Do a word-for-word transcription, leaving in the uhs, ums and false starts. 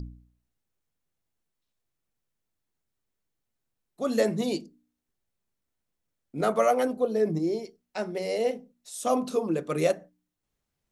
kulen hi nabarangan kulen hi ame som thum le pariat